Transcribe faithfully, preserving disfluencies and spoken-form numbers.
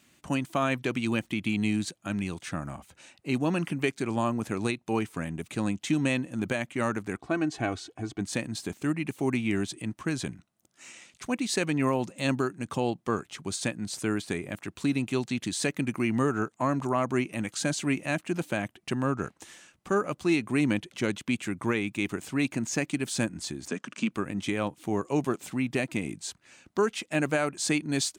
point five W F D D News, I'm Neil Chernoff. A woman convicted along with her late boyfriend of killing two men in the backyard of their Clemens house has been sentenced to thirty to forty years in prison. twenty-seven-year-old Amber Nicole Birch was sentenced Thursday after pleading guilty to second-degree murder, armed robbery, and accessory after the fact to murder. Per a plea agreement, Judge Beecher Gray gave her three consecutive sentences that could keep her in jail for over three decades. Birch, an avowed Satanist,